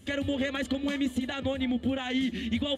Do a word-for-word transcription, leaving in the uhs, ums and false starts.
Quero morrer mais como um M C da Anônimo por aí. Igual